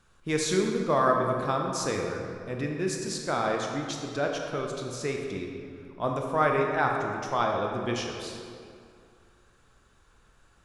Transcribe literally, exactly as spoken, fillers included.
He assumed the garb of a common sailor, and in this disguise reached the Dutch coast in safety on the Friday after the trial of the bishops.